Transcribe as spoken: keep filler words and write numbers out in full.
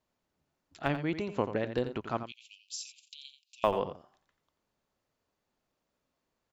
I'm waiting for Brendan to come back from Safti Tower.